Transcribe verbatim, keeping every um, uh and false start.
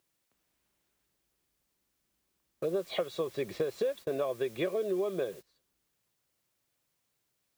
Ad tḥebseḍ deg Tasaft neɣ deg yiɣil n wammas?